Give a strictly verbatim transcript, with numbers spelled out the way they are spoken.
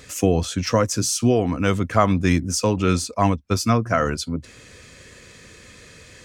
force who tried to swarm and overcome the, the soldiers' armored personnel carriers.